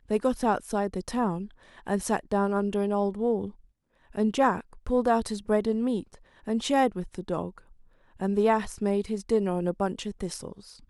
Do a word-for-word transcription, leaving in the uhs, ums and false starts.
They got outside the town and sat down under an old wall, and Jack pulled out his bread and meat and shared with the dog, and the ass made his dinner on a bunch of thistles.